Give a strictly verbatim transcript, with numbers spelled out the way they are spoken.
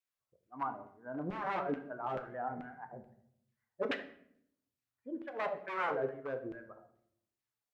الأمانة لأنه مو هذا الألعاب اللي أنا أحبها. شنو الشغلات الثانية العجيبة باللعبة؟